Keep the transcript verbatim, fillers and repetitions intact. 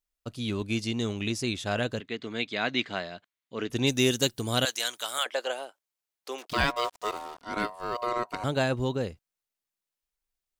कि योगी जी ने उंगली से इशारा करके तुम्हें क्या दिखाया और इतनी देर तक तुम्हारा ध्यान कहाँ अटक रहा? तुम क्या देखते? कहाँ गायब हो गए?